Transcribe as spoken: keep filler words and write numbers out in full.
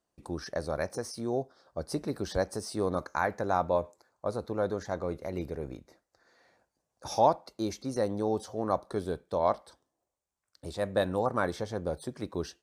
Ez a recesszió, a ciklikus recessziónak általában az a tulajdonsága, hogy elég rövid. hat és tizennyolc hónap között tart, és ebben normális esetben a ciklikus